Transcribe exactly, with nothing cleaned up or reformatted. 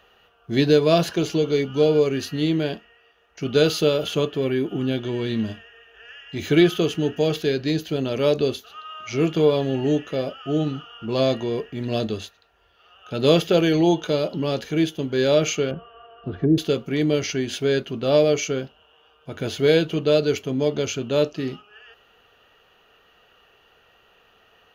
Vide vaskrsloga i govori s njime, čudesa sotvori u njegovo ime. I Hristos mu postaje jedinstvena radost, žrtvova mu luka, um, blago i mladost. Kad ostari Luka, mlad Hristom bejaše, od Hrista primaše i svetu davaše, pa kad svetu dade što mogaše dati,